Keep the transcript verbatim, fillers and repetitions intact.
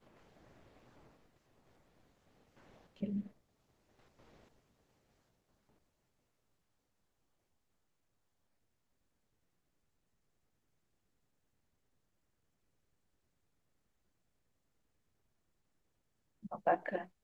Bacana.